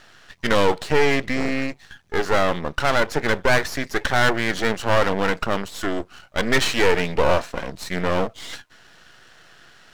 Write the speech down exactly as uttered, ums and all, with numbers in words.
You know, K D is um kind of taking a back seat to Kyrie and James Harden when it comes to initiating the offense, you know.